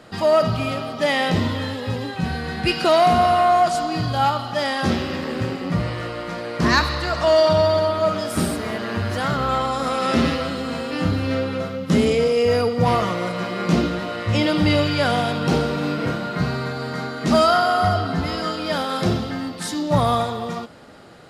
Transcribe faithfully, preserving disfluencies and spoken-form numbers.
Forgive them because we love them. After all is said and done, they're one in a million, a million to one.